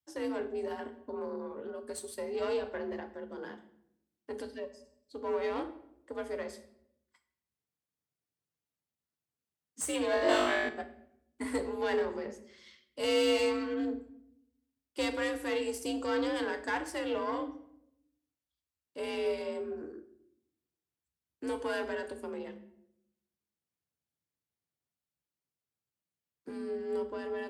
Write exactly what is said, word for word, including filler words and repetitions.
hace olvidar como lo que sucedió y aprender a perdonar. Entonces, supongo yo que prefiero eso. Sí, ¿verdad? Bueno, pues, em, ¿qué preferís? ¿Cinco años en la cárcel o em, no poder ver a tu familia? Mm, no poder ver a